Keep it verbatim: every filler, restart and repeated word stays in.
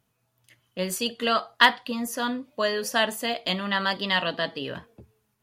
El ciclo Atkinson puede usarse en una máquina rotativa.